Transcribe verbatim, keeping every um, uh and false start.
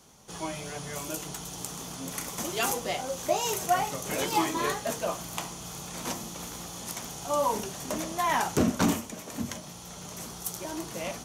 Queen right here on this one. Y'all move back. Big, right? Yeah, Mom. Let's go. Oh, now. Y'all move back.